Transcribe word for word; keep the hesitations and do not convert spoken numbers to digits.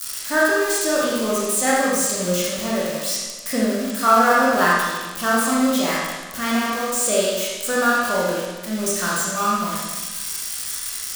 Carpenter still equals its several distinguished competitors: Coon, Colorado Blackie, California Jack, Pineapple, Sage, Vermont Colby, and Wisconsin Longhorn.